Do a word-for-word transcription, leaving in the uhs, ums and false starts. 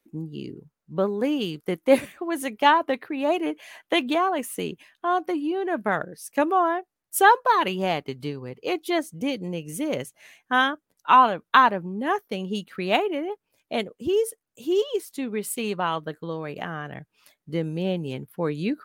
you believe that there was a God that created the galaxy, uh, the universe. Come on. Somebody had to do it. It just didn't exist. Huh? Out of, out of nothing, he created it. And he's he's to receive all the glory, honor, dominion for you